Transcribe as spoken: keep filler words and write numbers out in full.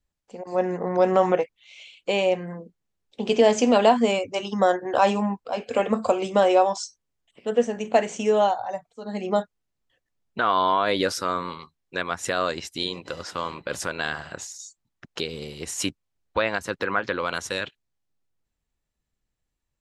Tiene un buen, un buen nombre. Eh, ¿Y qué te iba a decir? Me hablabas de, de Lima. Hay un, hay problemas con Lima, digamos. ¿No te sentís parecido a, a las personas de Lima? No, ellos son demasiado distintos, son personas que si pueden hacerte el mal, te lo van a hacer.